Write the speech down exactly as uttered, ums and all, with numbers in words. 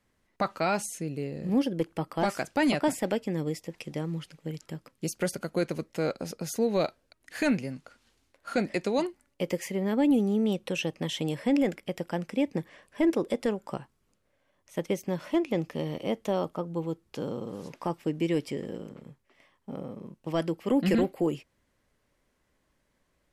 показ или... Может быть, показ. Показ, понятно. Показ собаки на выставке, да, можно говорить так. Есть просто какое-то вот слово «хендлинг». Хэн... Это он? Это к соревнованию не имеет тоже отношения. Хендлинг – это конкретно... Хендл – это рука. Соответственно, хендлинг – это как бы вот как вы берете поводок в руки угу. рукой.